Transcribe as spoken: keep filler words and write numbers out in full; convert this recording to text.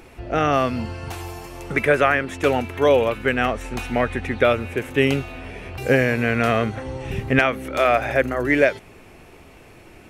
um, because I am still on parole. I've been out since March of two thousand fifteen, and and um, and I've uh, had my relapse